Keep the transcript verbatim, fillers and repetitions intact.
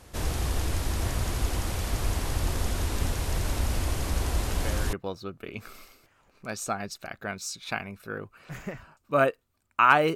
Variables would be. My science background's shining through. But I